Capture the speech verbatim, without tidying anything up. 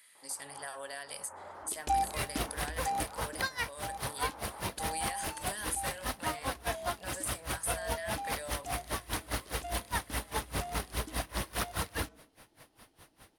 condiciones laborales sean mejores, probablemente cobres mejor y tu vida pueda ser, eh, no sé si más sana, pero